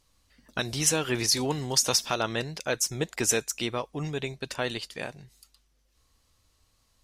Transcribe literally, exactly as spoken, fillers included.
An dieser Revision muss das Parlament als Mitgesetzgeber unbedingt beteiligt werden.